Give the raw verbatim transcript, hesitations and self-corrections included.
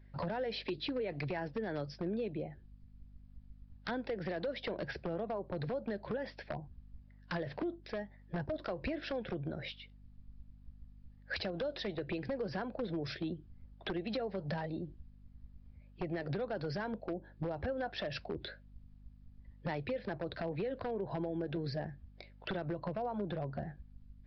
Korale świeciły jak gwiazdy na nocnym niebie. Antek z radością eksplorował podwodne królestwo, ale wkrótce napotkał pierwszą trudność. Chciał dotrzeć do pięknego zamku z muszli, który widział w oddali. Jednak droga do zamku była pełna przeszkód. Najpierw napotkał wielką, ruchomą meduzę, która blokowała mu drogę.